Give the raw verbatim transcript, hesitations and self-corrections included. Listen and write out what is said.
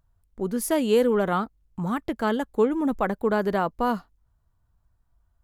புதுசா ஏர் உழுறான், மாட்டு கால்ல கொழு முனை படக்கூடாதுடா அப்பா.